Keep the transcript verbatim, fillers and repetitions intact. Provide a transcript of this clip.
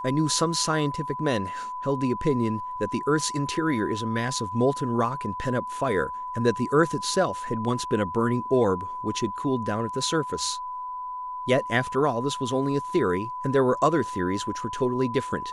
I knew some scientific men held the opinion that the Earth's interior is a mass of molten rock and pent-up fire, and that the Earth itself had once been a burning orb which had cooled down at the surface. Yet, after all, this was only a theory, and there were other theories which were totally different.